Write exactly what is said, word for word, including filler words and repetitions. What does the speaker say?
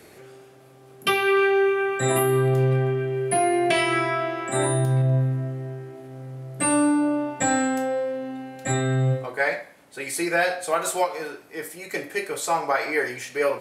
Okay, so you see that? So I just walk. If you can pick a song by ear, you should be able to